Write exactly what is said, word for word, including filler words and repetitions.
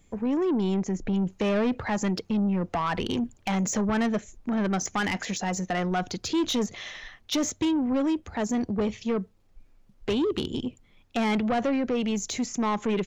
really means is being very present in your body. And so one of the one of the most fun exercises that I love to teach is just being really present with your baby. And whether your baby is too small for you to